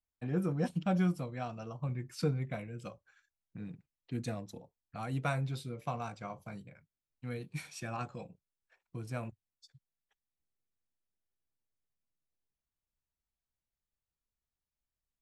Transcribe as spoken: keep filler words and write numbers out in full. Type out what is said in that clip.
感觉怎么样，它就是怎么样的，然后你顺着感觉走，嗯，就这样做。然后一般就是放辣椒、放盐，因为咸辣口，我这样。